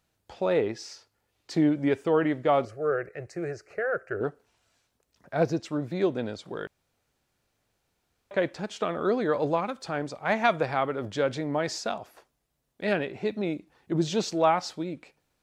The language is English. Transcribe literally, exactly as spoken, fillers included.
place to the authority of God's word and to his character as it's revealed in his word. Like I touched on earlier, a lot of times I have the habit of judging myself. Man, it hit me, it was just last week.